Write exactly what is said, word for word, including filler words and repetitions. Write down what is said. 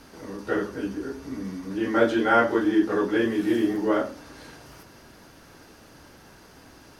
per gli immaginabili problemi di lingua